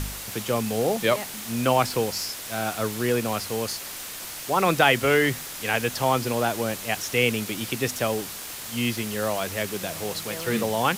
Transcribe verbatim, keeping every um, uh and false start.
for John Moore. Yep. yep. Nice horse. Uh, a really nice horse. One on debut. You know, the times and all that weren't outstanding, but you could just tell using your eyes how good that horse went through the line.